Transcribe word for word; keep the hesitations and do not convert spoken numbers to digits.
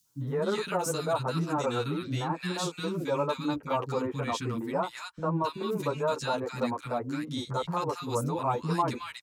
ಎರಡು ಸಾವಿರದ ಹದಿನಾರರಲ್ಲಿ national film development corporation of India ತಮ್ಮ ಫಿಲ್ಮ್ ಬಜಾರ್ ಕಾರ್ಯಕ್ರಮಕ್ಕಾಗಿ ಈ ಕಥಾವಸ್ತುವನ್ನು ಆಯ್ಕೆ ಮಾಡಿತ್ತು.